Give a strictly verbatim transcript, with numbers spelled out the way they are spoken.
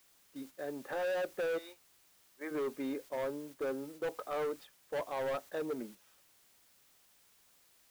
the entire day we will be on the lookout for our enemies.